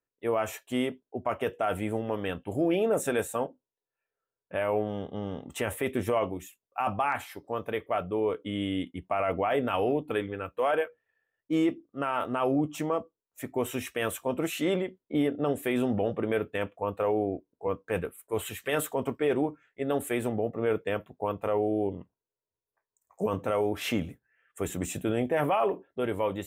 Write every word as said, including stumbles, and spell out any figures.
Eu acho que o Paquetá vive um momento ruim na seleção. É um, um, tinha feito jogos abaixo contra Equador e, e Paraguai, na outra eliminatória, e na, na última ficou suspenso contra o Chile e não fez um bom primeiro tempo contra o... Contra, perdão, ficou suspenso contra o Peru e não fez um bom primeiro tempo contra o, contra o Chile. Foi substituído no intervalo, Dorival disse